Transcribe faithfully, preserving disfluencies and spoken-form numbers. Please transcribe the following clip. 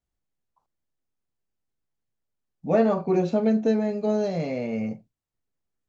Bueno, curiosamente vengo de,